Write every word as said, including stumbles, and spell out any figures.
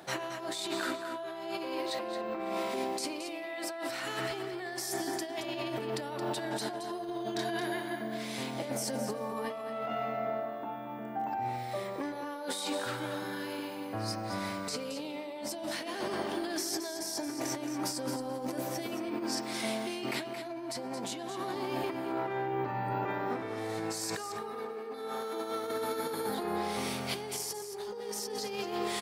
how she cried, tears of happiness the day the doctor told her it's a boy. Now she cries, tears of helplessness, and thinks of all the things he can't enjoy. Scorn not his simplicity,